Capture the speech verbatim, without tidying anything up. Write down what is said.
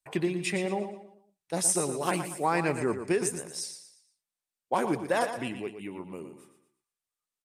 marketing channel. That's the lifeline of your business. Why would that be what you remove?